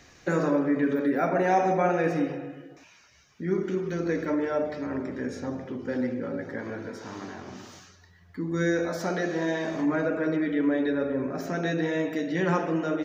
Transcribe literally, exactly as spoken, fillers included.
सवाल वीडियो थोड़ी अपने आप बन गई सी यूट्यूब के उत्ते कामयाब थियण किते सब तो पहली गल कैमरे के सामने आना क्योंकि असां ॾे हैं मैं तो पहली वीडियो में ॾेदा पिया असां ॾे हैं कि जहिड़ा बंदा भी